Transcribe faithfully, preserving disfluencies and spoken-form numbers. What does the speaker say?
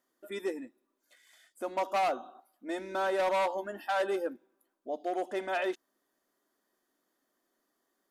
في ذهنه. ثم قال: مما يراه من حالهم وطرق معيشتهم